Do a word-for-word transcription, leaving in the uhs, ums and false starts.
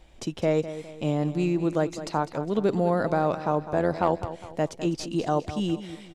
T K, and we would like to talk a little bit more about how BetterHelp, that's H E L P,